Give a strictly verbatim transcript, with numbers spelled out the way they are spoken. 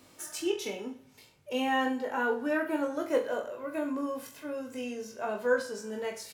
teaching, and uh, we're going to look at, uh, we're going to move through these uh, verses in the next